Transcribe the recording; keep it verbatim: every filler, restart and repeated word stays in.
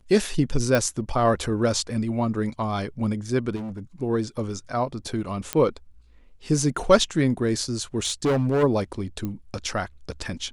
If he possessed the power to arrest any wandering eye when exhibiting the glories of his altitude on foot, his equestrian graces were still more likely to attract attention.